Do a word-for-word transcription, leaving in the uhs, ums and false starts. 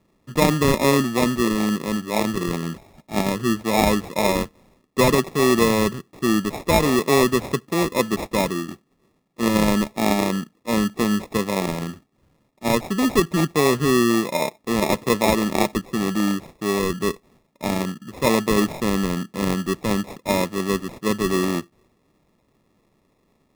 done their own wondering and wandering, uh, whose lives are dedicated to the study or the support of the study and, um, and things to learn. Uh, so these are people who uh, you know, are providing opportunities for the, um, the celebration and, and defense of religious liberty